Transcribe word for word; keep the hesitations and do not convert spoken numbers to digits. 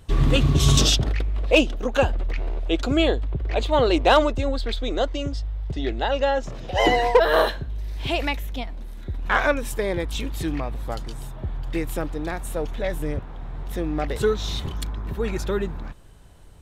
Hey, shh. Hey, Ruka. Hey, come here. I just want to lay down with you and whisper sweet nothings to your nalgas. Hate Mexicans. I understand that you two motherfuckers did something not so pleasant to my bitch. Sir, before you get started,